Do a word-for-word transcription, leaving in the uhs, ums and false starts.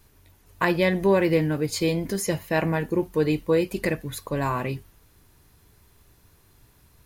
Agli albori del Novecento si afferma il gruppo dei poeti crepuscolari.